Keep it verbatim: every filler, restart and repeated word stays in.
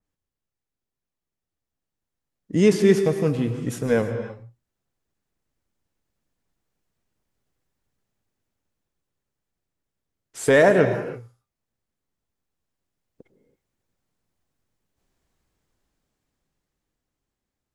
Isso, isso, confundi. Isso mesmo. Sério?